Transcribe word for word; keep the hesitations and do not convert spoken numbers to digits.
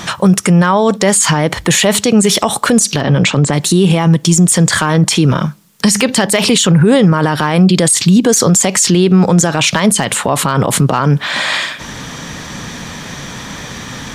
Und genau deshalb beschäftigen sich auch KünstlerInnen schon seit jeher mit diesem zentralen Thema. Es gibt tatsächlich schon Höhlenmalereien, die das Liebes- und Sexleben unserer Steinzeitvorfahren offenbaren.